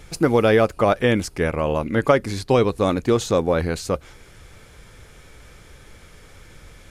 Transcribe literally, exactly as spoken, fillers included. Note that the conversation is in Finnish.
Sitten me voidaan jatkaa ensi kerralla. Me kaikki siis toivotaan, että jossain vaiheessa